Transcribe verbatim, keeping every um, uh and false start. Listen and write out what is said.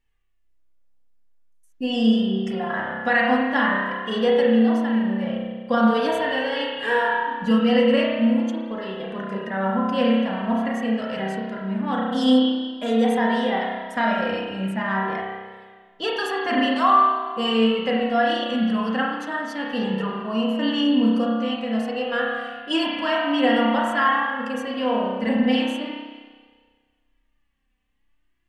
Sí, claro. Para contarte, ella terminó saliendo de ahí. Cuando ella salió de ahí, ¡ah! Yo me alegré mucho por ella, porque el trabajo que le estaban ofreciendo era súper mejor y ella sabía, ¿sabe?, en esa área. Y entonces terminó, eh, terminó ahí, entró otra muchacha que entró muy feliz, muy contenta, y no sé qué más. Y después, mira, no pasaron, qué sé yo, tres meses.